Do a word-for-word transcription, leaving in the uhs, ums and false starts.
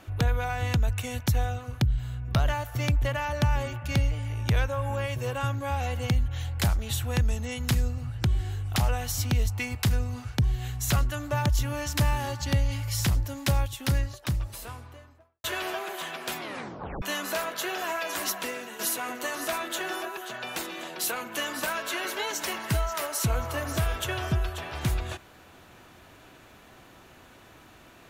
Where I am, I can't tell, but I think that I like it. You're the way that I'm riding, got me swimming in you. All I see is deep blue. Something about you is magic. Something about you is something about you. Something about you has me spinning. Something about you. Something about you's mystical. Something about you.